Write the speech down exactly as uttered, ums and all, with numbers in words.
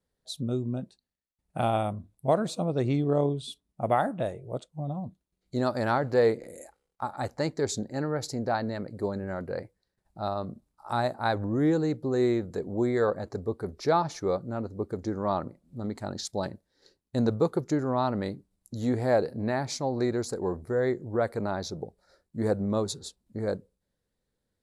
movement. Um, what are some of the heroes of our day? What's going on? You know, in our day, I think there's an interesting dynamic going in our day. Um, I, I really believe that we are at the book of Joshua, not at the book of Deuteronomy. Let me kind of explain. In the book of Deuteronomy, you had national leaders that were very recognizable. You had Moses, you had